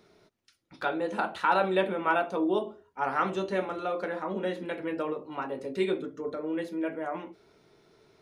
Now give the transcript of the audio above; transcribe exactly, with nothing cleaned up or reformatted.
कम में था, अठारह मिनट में मारा था वो, और हम जो थे मतलब करें हम उन्नीस मिनट में दौड़ मारे थे, ठीक है। तो टोटल उन्नीस मिनट में हम